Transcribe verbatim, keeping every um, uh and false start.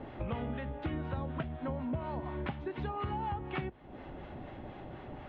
Lonely tears I wet no more since your love came.